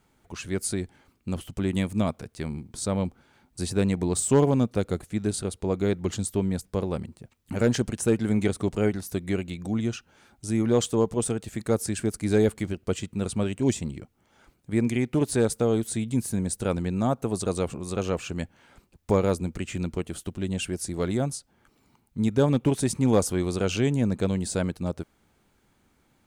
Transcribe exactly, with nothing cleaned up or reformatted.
Швеции на вступление в НАТО. Тем самым заседание было сорвано, так как Фидesz располагает большинством мест в парламенте. Раньше представитель венгерского правительства Георгий Гульяш заявлял, что вопрос ратификации шведской заявки предпочтительно рассмотреть осенью. Венгрия и Турция оставаются единственными странами НАТО, возражавшими по разным причинам против вступления Швеции в альянс. Недавно Турция сняла свои возражения накануне саммита НАТО.